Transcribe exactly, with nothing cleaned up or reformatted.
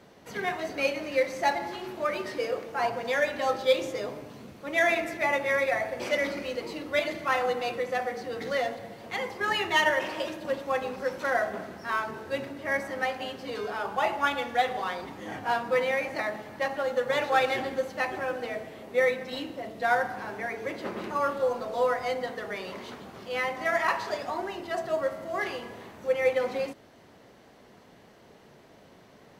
The instrument was made in the year seventeen forty-two by Guarneri del Gesù. Guarneri and Stradivari are considered to be the two greatest violin makers ever to have lived, and it's really a matter of taste which one you prefer. Um, good comparison might be to uh, white wine and red wine. Um, Guarneri's are definitely the red wine end of the spectrum. They're very deep and dark, uh, very rich and powerful in the lower end of the range. And there are actually only just over forty Guarneri del Gesù